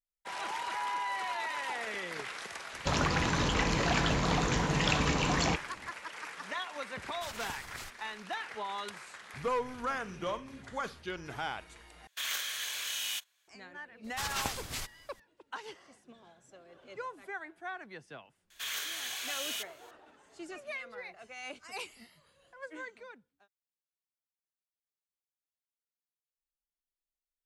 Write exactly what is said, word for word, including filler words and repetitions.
Hey! That was a callback, and that was... the random question hat. No, no. Now... She's small, so it... it You're very proud of yourself. No, it was great. She's just hammered, okay? I, that was very good.